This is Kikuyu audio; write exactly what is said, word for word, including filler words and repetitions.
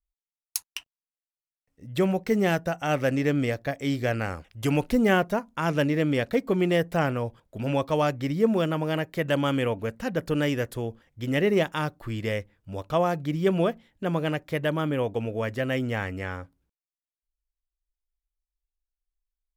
Jomo Kenyatta athanire miaka eigana. Jomo Kenyatta athanire miaka ikumi na ĩtano kuma mwaka wa ngiri ĩmwe na magana kenda ma mĩrongo ĩtandatũ na ithatũ nginya rĩrĩa akuire mwaka wa ngiri ĩmwe na magana kenda ma mĩrongo mũgwanja na inyanya.